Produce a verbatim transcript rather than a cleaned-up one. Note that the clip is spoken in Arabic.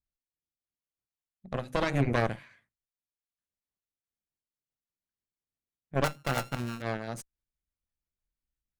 رحت لك امبارح. رحت عشان